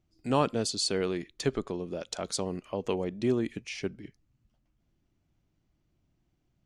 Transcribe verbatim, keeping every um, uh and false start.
not necessarily typical of that taxon, although ideally it should be.